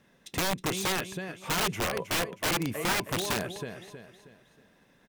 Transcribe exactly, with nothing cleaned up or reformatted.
sixteen percent. Hydro at eighty-five percent.